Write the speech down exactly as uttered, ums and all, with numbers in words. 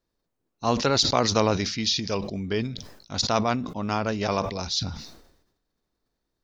Altres parts de l'edifici del convent estaven on ara hi ha la plaça.